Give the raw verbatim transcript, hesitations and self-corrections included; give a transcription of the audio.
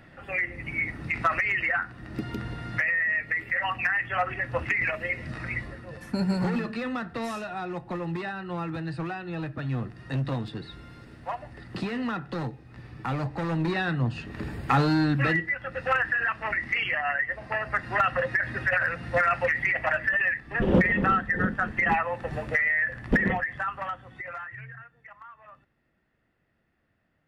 Di, di familia, me, me hicieron, me han hecho la vida imposible a mí. Julio, ¿quién mató a, a los colombianos, al venezolano y al español? Entonces, ¿cómo? ¿Quién mató a los colombianos, al yo ven... pienso que puede ser la policía, yo no puedo especular, pero pienso que fue la policía para hacer el club que estaba haciendo en Santiago, como que memorizando a la sociedad. Yo ya